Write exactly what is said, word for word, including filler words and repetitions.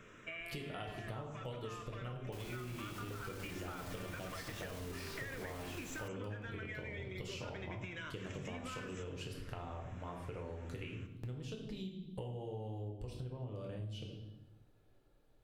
Sì, αρχικά όντως περνάμε πολύ λεπτομεριά από το να κάνεις και σε ολόκληρο το, το σώμα και να το πάψω ουσιαστικά μαύρο γκρι. Νομίζω ότι ο, πώς τον είπαμε, ο Λορέντσο,